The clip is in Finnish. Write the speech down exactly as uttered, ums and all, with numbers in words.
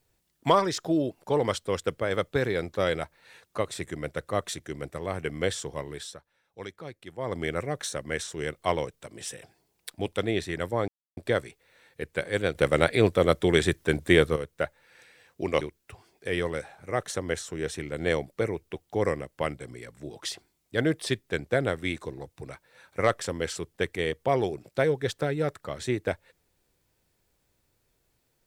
Maaliskuu kolmastoista päivä perjantaina kaksituhattakaksikymmentä Lahden messuhallissa oli kaikki valmiina Raksa-messujen aloittamiseen. Mutta niin siinä vain kävi, että edeltävänä iltana tuli sitten tieto, että unohduttu. Ei ole Raksa-messuja, sillä ne on peruttu koronapandemian vuoksi. Ja nyt sitten tänä viikonloppuna Raksa-messut tekee paluun, tai oikeastaan jatkaa siitä